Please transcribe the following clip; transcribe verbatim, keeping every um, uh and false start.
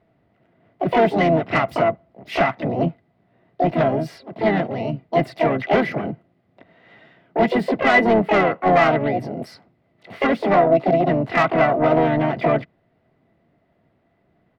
The first name that pops up shocked me, because apparently it's George Gershwin, which is surprising for a lot of reasons. First of all, we could even talk about whether or not George